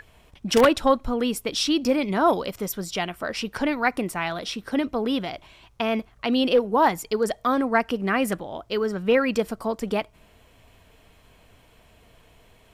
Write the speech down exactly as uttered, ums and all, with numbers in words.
Joy told police that she didn't know if this was Jennifer. She couldn't reconcile it. She couldn't believe it. And I mean, it was. It was unrecognizable. It was very difficult to get